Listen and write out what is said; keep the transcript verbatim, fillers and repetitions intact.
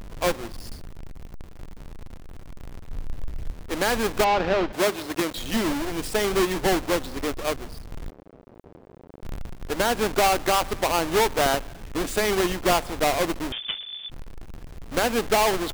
others. Imagine if God held grudges against you in the same way you hold grudges against others. Imagine if God gossiped behind your back in the same way you gossip about other people. Imagine if God was as